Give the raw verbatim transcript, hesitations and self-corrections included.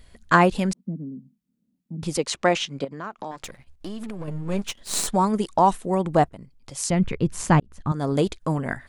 eyed him steadily, and his expression did not alter even when Wrench swung the off-world weapon to center its sights on the late owner.